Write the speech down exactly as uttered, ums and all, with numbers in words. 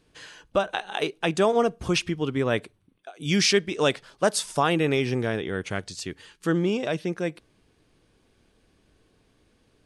But I, I don't want to push people to be like, you should be like, let's find an Asian guy that you're attracted to. For me, I think like